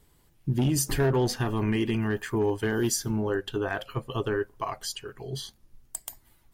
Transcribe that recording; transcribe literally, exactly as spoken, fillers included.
These turtles have a mating ritual very similar to that of other box turtles.